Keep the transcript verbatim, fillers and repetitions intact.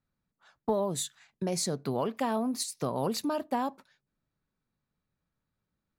Πώς? Μέσω του All Counts στο All Smart App